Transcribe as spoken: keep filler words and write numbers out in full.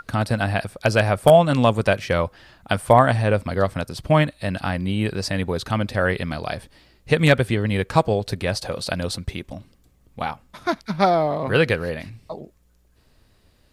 content. I have, as I have fallen in love with that show, I'm far ahead of my girlfriend at this point, and I need the Sandy Boys commentary in my life. Hit me up if you ever need a couple to guest host. I know some people. Wow. Really good rating.